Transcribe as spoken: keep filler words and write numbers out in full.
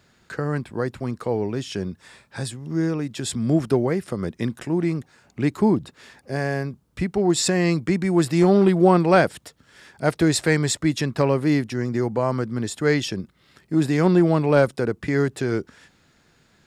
current right-wing coalition has really just moved away from it, including Likud. And people were saying Bibi was the only one left after his famous speech in Tel Aviv during the Obama administration. He was the only one left that appeared to